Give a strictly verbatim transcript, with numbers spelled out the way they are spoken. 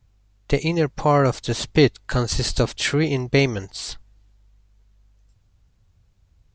The inner part of the spit consists of three embayments.